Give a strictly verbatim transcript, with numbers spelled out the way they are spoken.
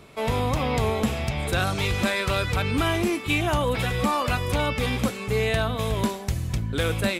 จะมีใครร้อยพันไม่เกี่ยวจะขอรักเธอเพียงคนเดียวเร็วใจ